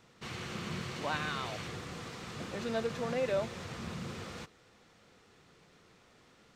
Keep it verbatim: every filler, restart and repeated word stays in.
Wow. There's another tornado.